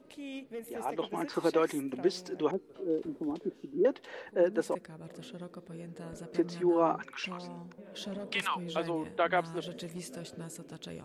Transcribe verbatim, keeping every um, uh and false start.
Ja, nochmal zur Verdeutlichung. Du bist, du hast äh, Informatik studiert, äh, das ist jetzt Jura angeschlossen. Genau, also da gab es eine